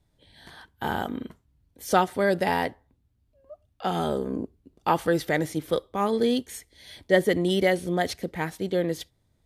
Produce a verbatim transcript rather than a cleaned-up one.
um, software that um, offers fantasy football leagues doesn't need as much capacity during the